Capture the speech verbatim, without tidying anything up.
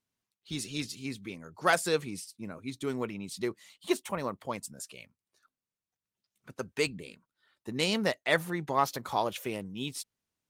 He's he's he's being aggressive. He's, you know, he's doing what he needs to do. He gets twenty-one points in this game. But the big name, the name that every Boston College fan needs